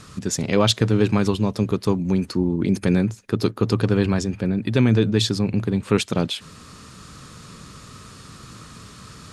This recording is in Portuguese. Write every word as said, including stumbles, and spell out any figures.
Então, assim, eu acho que cada vez mais eles notam que eu estou muito independente, que eu estou que eu estou cada vez mais independente e também de- deixas um, um bocadinho frustrados.